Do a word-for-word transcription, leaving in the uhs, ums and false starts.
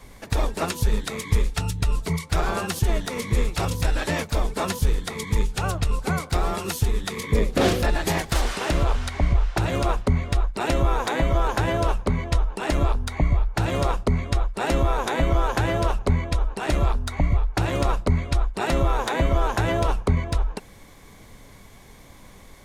Come shilele, come shilele, come salale, come come shilele, come shilele, come salale. Aywa, aywa, aywa, aywa, aywa, aywa, aywa, aywa, aywa, aywa, aywa, aywa, aywa, aywa, aywa.